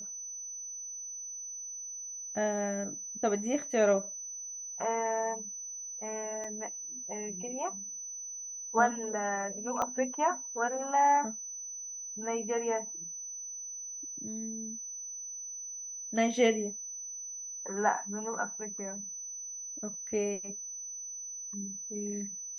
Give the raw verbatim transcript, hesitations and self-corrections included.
آه... طب اديني اختيارات. آه آه ن- آه كينيا ها ولا جنوب افريقيا ولا ها نيجيريا؟ مم. نيجيريا. لا، جنوب افريقيا. اوكي. مم.